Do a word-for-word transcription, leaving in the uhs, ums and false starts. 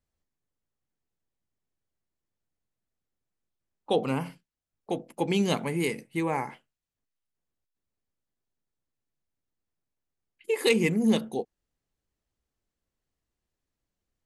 กบนะกบกบมีเหงือกไหมพี่พี่ว่าพี่เคยเห็นเหงือกกบ